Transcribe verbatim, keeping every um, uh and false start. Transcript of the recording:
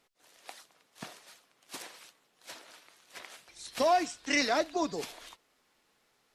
Стой, стрелять буду!